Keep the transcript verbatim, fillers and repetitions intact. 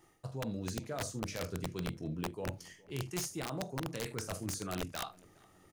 la tua musica su un certo tipo di pubblico e testiamo con te questa funzionalità.